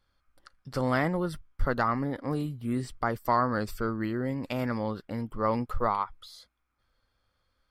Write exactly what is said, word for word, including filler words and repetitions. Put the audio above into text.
The land was predominantly used by farmers for rearing animals and growing crops.